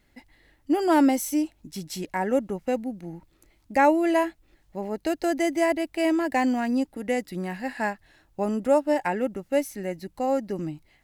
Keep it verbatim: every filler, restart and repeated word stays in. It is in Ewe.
Nunɔamesi, dzidzi alo ɖoƒe bubu. Gawu la, vovototo dede aɖeke maganɔ anyi ku ɖe dunyaheha, ʋɔnudrɔ̃ƒe alo ɖoƒe si le dukɔwo dome